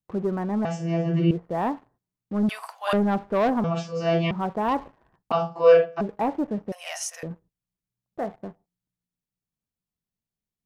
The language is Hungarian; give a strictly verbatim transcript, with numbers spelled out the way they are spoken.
hogy ő már nem lesz ez része, mondjuk holnaptól, ha most hozzá egy határt, akkor az elképesztő ijesztő. Persze.